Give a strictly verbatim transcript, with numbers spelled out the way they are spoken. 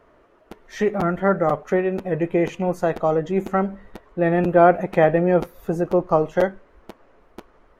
She earned her doctorate in educational psychology from Leningrad Academy of Physical Culture.